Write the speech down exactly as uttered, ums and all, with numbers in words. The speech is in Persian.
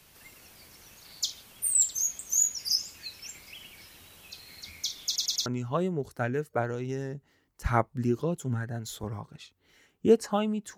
های مختلف برای تبلیغات اومدن سراغش. یه تایمی تو